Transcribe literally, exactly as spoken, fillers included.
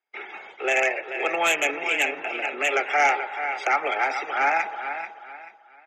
และหัวน้อยมันอีหยังอันนั้นในราคาสามร้อยห้าสิบห้า